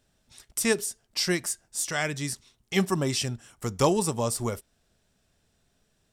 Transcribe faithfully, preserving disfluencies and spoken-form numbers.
Tips, tricks, strategies, information for those of us who have